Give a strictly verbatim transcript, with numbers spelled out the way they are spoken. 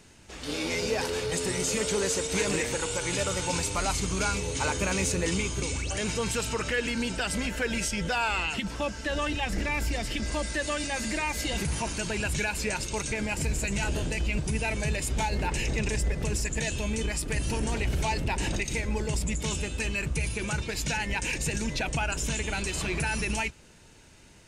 Yeah, yeah. Este dieciocho de septiembre, ferrocarrilero de Gómez Palacio, Durango, Alacranes en el micro. Entonces, ¿por qué limitas mi felicidad? Hip hop te doy las gracias, hip hop te doy las gracias. Hip hop te doy las gracias porque me has enseñado de quien cuidarme la espalda. Quien respetó el secreto, mi respeto no le falta. Dejemos los mitos de tener que quemar pestaña. Se lucha para ser grande, soy grande, no hay...